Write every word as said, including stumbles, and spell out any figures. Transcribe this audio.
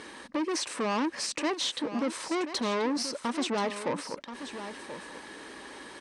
biggest frog stretched the four toes of his right forefoot.